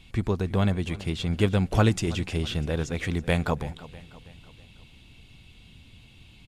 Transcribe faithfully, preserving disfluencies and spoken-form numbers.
people that don't have education, give them quality education that is actually bankable.